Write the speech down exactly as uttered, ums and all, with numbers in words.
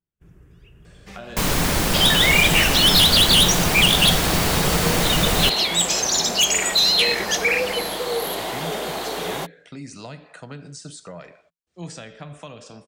Please like, comment and subscribe. Also, come follow us on